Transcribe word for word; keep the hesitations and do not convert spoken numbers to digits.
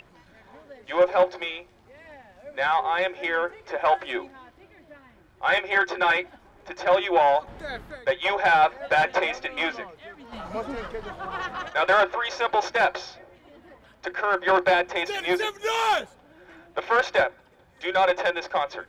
You have helped me. Now I am here to help you. I am here tonight to tell you all that you have bad taste in music. Now there are three simple steps to curb your bad taste in music. The first step, do not attend this concert.